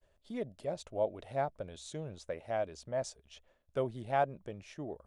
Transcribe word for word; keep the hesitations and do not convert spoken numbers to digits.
He had guessed what would happen as soon as they had his message, though he hadn't been sure.